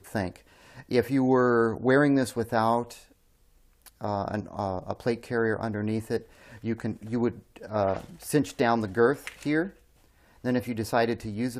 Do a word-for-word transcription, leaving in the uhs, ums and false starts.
think. If you were wearing this without uh, an, uh, a plate carrier underneath it, you can you would uh, cinch down the girth here. Then if you decided to use a